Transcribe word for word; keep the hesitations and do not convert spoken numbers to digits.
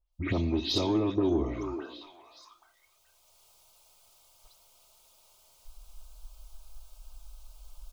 Become the soul of the world.